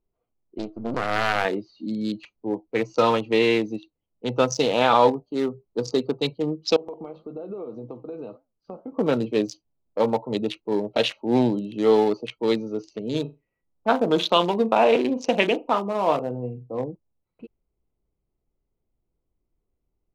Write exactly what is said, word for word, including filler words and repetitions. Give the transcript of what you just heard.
e tudo mais, e, tipo, pressão às vezes. Então, assim, é algo que eu sei que eu tenho que ser um pouco mais cuidadoso. Então, por exemplo, só que eu comendo às vezes uma comida, tipo, um fast food ou essas coisas assim, cara, meu estômago vai se arrebentar uma hora, né? Então,